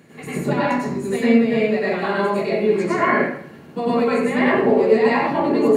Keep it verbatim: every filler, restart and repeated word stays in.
expect the same thing that God will get in return. But for example, if that homie was